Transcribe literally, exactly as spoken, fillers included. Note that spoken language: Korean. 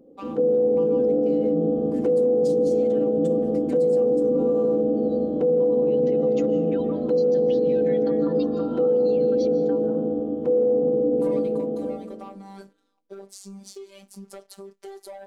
말하는 게 그게 좀 진실이라고 전혀 느껴지지 않잖아. 어, 야, 대박. 종교로 진짜 비유를 딱 하니까 이해가 쉽다. 그러니까 그러니까 나는 어 진실이 진짜 절대적